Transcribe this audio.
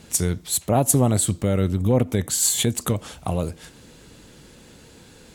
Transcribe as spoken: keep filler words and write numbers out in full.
spracované super, Gore-Tex, všetko, ale